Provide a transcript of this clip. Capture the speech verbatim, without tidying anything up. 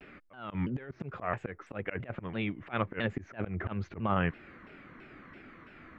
Um, there are some classics, like uh, definitely Final Fantasy seven comes to mind.